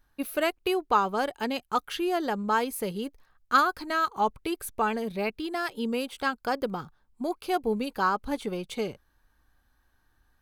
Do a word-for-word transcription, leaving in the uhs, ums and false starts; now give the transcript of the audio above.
Refractive power અને અક્ષીય લંબાઈ સહિત આંખના ઓપ્ટિક્સ પણ રેટિના ઇમેજના કદમાં મુખ્ય ભૂમિકા ભજવે છે.